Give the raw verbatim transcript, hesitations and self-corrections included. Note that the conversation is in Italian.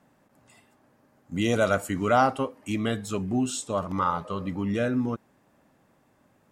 Vi era raffigurato i mezzobusto armato di Guglielmo